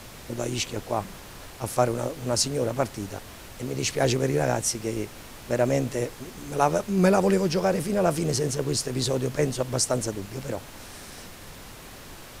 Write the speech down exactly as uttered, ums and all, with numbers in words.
da Ischia qua a fare una, una signora partita, e mi dispiace per i ragazzi che veramente me la, me la volevo giocare fino alla fine senza questo episodio, penso abbastanza dubbio, però